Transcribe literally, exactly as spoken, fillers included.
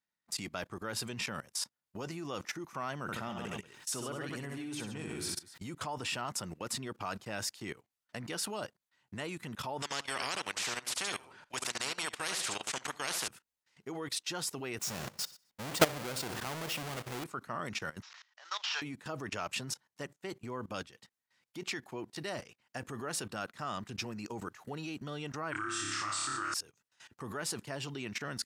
To you by Progressive Insurance. Whether you love true crime or comedy, celebrity interviews or news, you call the shots on what's in your podcast queue. And guess what? Now you can call them on your auto insurance too with the Name Your Price tool from Progressive. It works just the way it sounds. You tell Progressive how much you want to pay for car insurance, and they'll show you coverage options that fit your budget. Get your quote today at Progressive dot com to join the over twenty-eight million drivers who trust Progressive. Progressive Casualty Insurance